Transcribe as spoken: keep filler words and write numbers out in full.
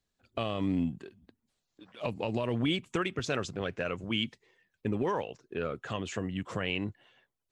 um, a, a lot of wheat, thirty percent or something like that of wheat in the world uh, comes from Ukraine.